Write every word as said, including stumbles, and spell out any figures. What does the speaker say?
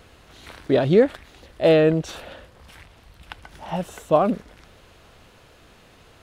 we are here, and have fun.